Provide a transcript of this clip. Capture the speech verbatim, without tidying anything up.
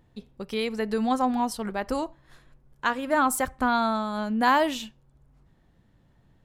Ok, vous êtes de moins en moins sur le bateau. Arrivé à un certain âge,